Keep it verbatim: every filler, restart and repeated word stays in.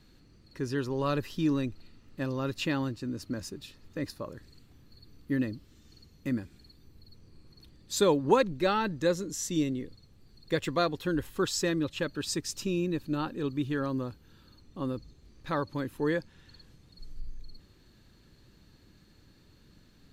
because there's a lot of healing and a lot of challenge in this message. Thanks, Father. Your name. Amen. So, what God doesn't see in you. Got your Bible turned to First Samuel chapter sixteen. If not, it'll be here on the on the PowerPoint for you.